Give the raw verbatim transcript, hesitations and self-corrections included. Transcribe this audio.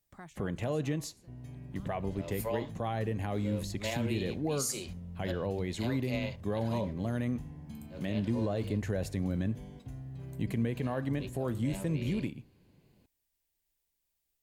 For intelligence, you probably take great pride in how you've succeeded at work, how you're always reading, growing, and learning. Men do like interesting women. You can make an argument for youth and beauty.